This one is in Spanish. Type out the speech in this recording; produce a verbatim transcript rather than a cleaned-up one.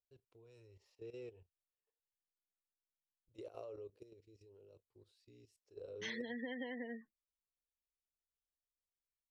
Puede ser. Diablo, qué difícil me la pusiste. A ver.